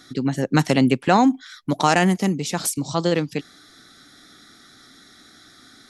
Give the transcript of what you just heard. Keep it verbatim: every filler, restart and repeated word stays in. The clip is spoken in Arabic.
مثلا دبلوم مقارنة بشخص مخضرم في